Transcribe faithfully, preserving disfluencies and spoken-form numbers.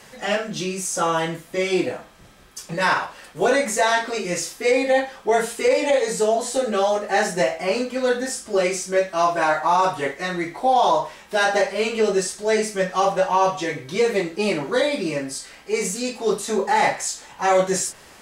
mg sine theta. Now, what exactly is theta? Where theta is also known as the angular displacement of our object. And recall that the angular displacement of the object given in radians is equal to x, our dis